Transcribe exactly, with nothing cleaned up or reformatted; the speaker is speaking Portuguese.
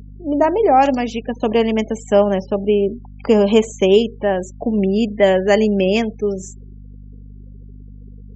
me dar melhor umas dicas sobre alimentação, né? Sobre receitas, comidas, alimentos.